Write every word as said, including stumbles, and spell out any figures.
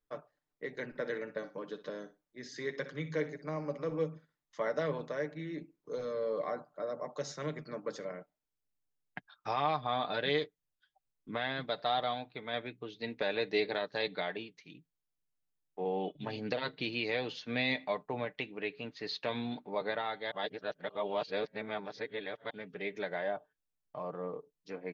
एक घंटा डेढ़ घंटा में पहुंच जाता है। इससे तकनीक का कितना मतलब फायदा होता है कि अ, आज आज आपका समय कितना बच रहा है। हाँ हाँ, अरे मैं बता रहा हूँ कि मैं भी कुछ दिन पहले देख रहा था, एक गाड़ी थी, वो हम्म। महिंद्रा की ही है, उसमें ऑटोमेटिक ब्रेकिंग सिस्टम वगैरह आ गया, बाइक के साथ रखा हुआ है, उसने मैं मजे के लिए अपने ब्रेक लगाया और जो है